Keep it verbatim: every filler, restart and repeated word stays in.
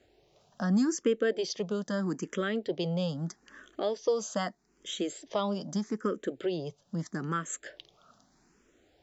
A newspaper distributor who declined to be named also said she's found it difficult to breathe with the mask.